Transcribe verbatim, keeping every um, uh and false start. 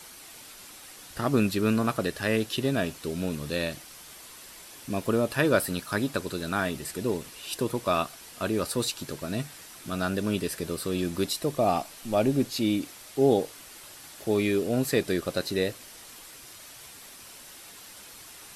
多分自分の中で耐えきれないと思うので、まあこれはタイガースに限ったことじゃないですけど、人とか、あるいは組織とかね、まあ何でもいいですけど、そういう愚痴とか悪口をこういう音声という形で